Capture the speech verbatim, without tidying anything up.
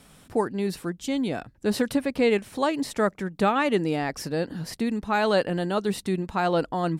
Port News, Virginia. The certificated flight instructor died in the accident. A student pilot and another student pilot on